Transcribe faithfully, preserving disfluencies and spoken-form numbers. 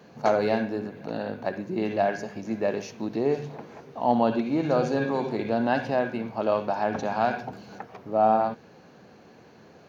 فرایند پدیده لرزه‌خیزی درش بوده آمادگی لازم رو پیدا نکردیم، حالا به هر جهت، و